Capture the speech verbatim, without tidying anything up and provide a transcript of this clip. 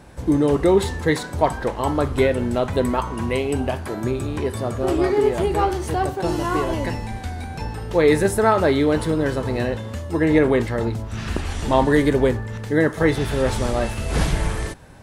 Uno, dos, tres, cuatro. I'ma get another mountain named after me. It's not gonna, well, be, gonna take a, all the stuff from the mountain. Wait, is this the mountain that you went to and there's nothing in it? We're gonna get a win, Charlie. Mom, we're gonna get a win. You're gonna praise me for the rest of my life.